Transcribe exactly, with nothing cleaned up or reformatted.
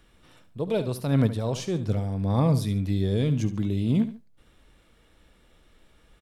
Dobre, dostaneme ďalšie dráma z Indie, Jubilee.